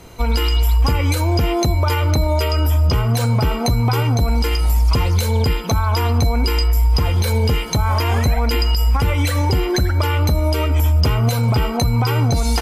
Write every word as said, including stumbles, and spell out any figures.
Ayo bangun, bangun, bangun, bangun. Ayo bangun, ayo bangun, ayo bangun, bangun, bangun, bangun.